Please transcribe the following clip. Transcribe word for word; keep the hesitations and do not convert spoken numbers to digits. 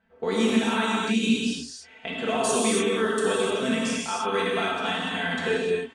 or even I U Ds, and could also be referred to other clinics operated by Planned Parenthood.